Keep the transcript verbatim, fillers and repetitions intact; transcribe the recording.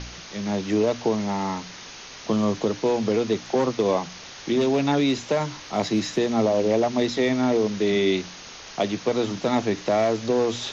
en ayuda con, la, con los cuerpos de bomberos de Córdoba y de Buenavista, asisten a la vereda de la Maicena, donde allí pues resultan afectadas dos